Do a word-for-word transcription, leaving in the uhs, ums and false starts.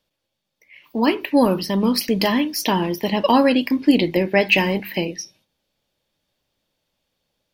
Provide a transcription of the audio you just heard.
White dwarfs are mostly dying stars that have already completed their red giant phase.